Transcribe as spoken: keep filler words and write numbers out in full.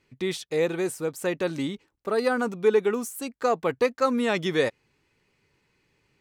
British Airways ವೆಬ್ಸೈಟಲ್ಲಿ ಪ್ರಯಾಣದ್ ಬೆಲೆಗಳು ಸಿಕ್ಕಾಪಟ್ಟೆ ಕಮ್ಮಿ ಆಗಿವೆ!